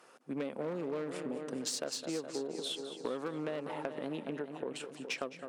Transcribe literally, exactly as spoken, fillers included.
We may only learn from it the necessity of rules wherever men have any intercourse with each other.